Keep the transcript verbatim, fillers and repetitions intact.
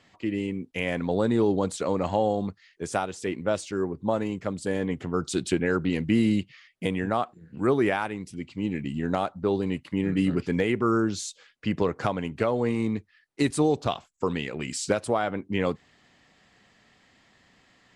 marketing, and a millennial wants to own a home. This out-of-state investor with money comes in and converts it to an Airbnb, and you're not really adding to the community. You're not building a community mm-hmm. with the neighbors. People are coming and going. It's a little tough for me, at least. That's why I haven't, you know,